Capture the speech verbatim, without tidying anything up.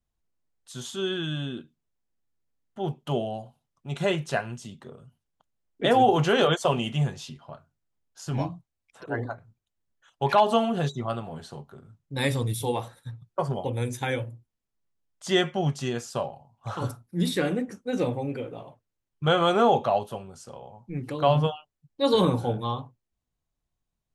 只是不多。你可以讲几个？哎，我我觉得有一首你一定很喜欢，是吗？嗯，猜猜我看，我高中很喜欢的某一首歌哪一首你说吧，好叫什么？难猜哦。接不接受？哦，你喜欢那个那种风格的哦？没有没有，那是我高中的时候，嗯，高中高中那时候很红对啊。